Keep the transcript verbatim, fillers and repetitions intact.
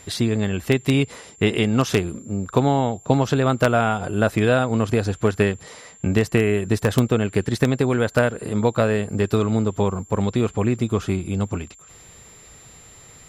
siguen en el CETI, eh, eh, no sé, ¿cómo, cómo se levanta la, la ciudad unos días después de, de, este, de este asunto en el que tristemente vuelve a estar en boca de, de todo el mundo por, por motivos políticos y, y no políticos?